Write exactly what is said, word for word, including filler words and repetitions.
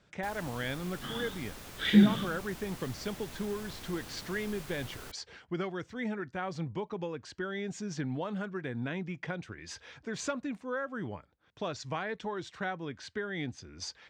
Catamaran in the Caribbean. They offer everything from simple tours to extreme adventures. With over three hundred thousand bookable experiences in one hundred ninety countries, there's something for everyone. Plus, Viator's travel experiences